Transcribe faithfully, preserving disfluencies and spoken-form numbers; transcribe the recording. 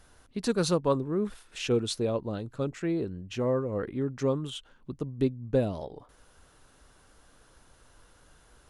He took us up on the roof, showed us the outlying country, and jarred our eardrums with the big bell.